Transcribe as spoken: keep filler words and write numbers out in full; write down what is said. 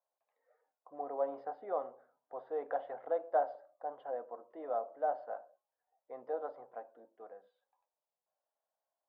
Como urbanización, posee calles rectas, cancha deportiva, plaza, entre otras infraestructuras.